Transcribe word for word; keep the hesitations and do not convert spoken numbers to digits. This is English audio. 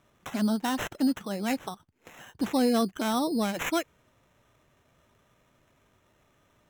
camo vest, and a toy rifle. The four-year-old girl wore a short